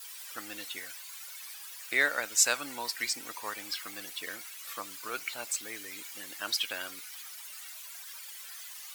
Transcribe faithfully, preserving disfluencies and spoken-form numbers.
from Minityr. Here are the seven most recent recordings from Minityr from Broedplaats Lely in Amsterdam.